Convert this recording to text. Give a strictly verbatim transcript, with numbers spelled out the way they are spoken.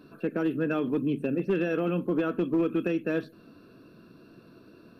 czekaliśmy na obwodnicę. Myślę, że rolą powiatu było tutaj też